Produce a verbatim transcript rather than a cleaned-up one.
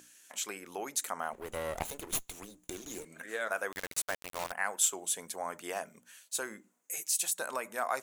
Actually, Lloyd's come out with, uh, I think it was three billion dollars yeah. that they were going to be spending on outsourcing to I B M. So it's just that, like, yeah, I